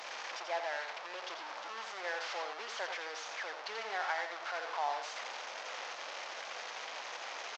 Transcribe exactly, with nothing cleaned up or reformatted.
together, make it easier for researchers who are doing their I R B protocols